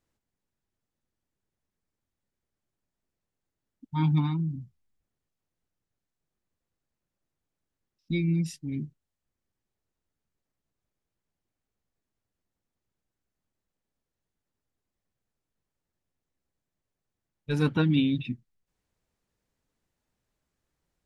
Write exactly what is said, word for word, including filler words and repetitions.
Uhum. Sim, sim. Exatamente.